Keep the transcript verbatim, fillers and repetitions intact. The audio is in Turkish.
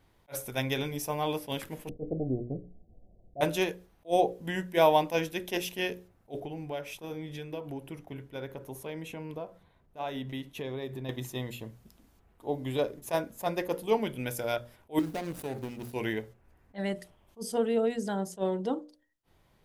Üniversiteden gelen insanlarla tanışma fırsatı buluyorsun. Bence o büyük bir avantajdı. Keşke okulun başlangıcında bu tür kulüplere katılsaymışım da daha iyi bir çevre edinebilseymişim. O güzel. Sen sen de katılıyor muydun mesela? O yüzden mi sordun bu soruyu? Evet, bu soruyu o yüzden sordum.